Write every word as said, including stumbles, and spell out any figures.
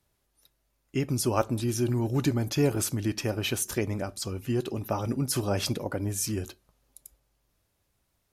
Ebenso hatten diese nur rudimentäres militärisches Training absolviert und waren unzureichend organisiert.